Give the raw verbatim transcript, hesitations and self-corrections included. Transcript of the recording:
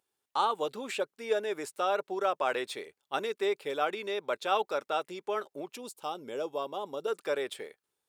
આ વધુ શક્તિ અને વિસ્તાર પૂરા પાડે છે અને તે ખેલાડીને બચાવકર્તાથી પણ ઊંચું સ્થાન મેળવવામાં મદદ કરે છે.